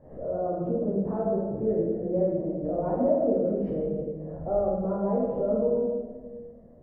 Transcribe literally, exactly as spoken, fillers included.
um, keeping positive spirits and everything. So I definitely appreciate it. Um, my life struggles,